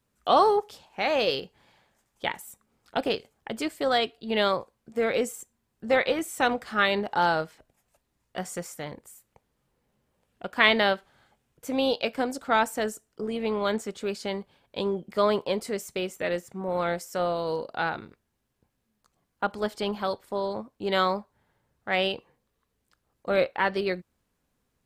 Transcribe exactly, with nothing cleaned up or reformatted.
Okay. Yes. Okay. I do feel like, you know, there is there is some kind of assistance. A kind of, to me, it comes across as leaving one situation and going into a space that is more so um, uplifting, helpful, you know, right? Or either you're